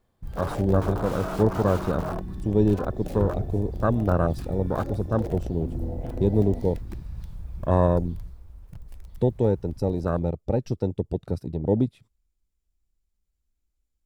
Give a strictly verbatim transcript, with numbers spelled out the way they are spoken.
Asi napríklad aj v korporáte, ako chcú vedieť, ako, to, ako tam narásť, alebo ako sa tam posunúť. Jednoducho, um, toto je ten celý zámer, prečo tento podcast idem robiť.